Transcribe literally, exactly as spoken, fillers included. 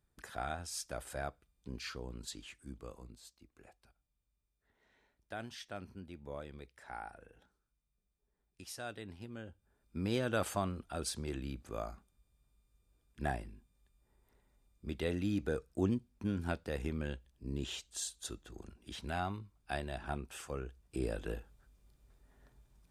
Gras, da färbten schon sich über uns die Blätter. Dann standen die Bäume kahl. Ich sah den Himmel, mehr davon, als mir lieb war. Nein, mit der Liebe unten hat der Himmel nichts zu tun. Ich nahm eine Handvoll Erde.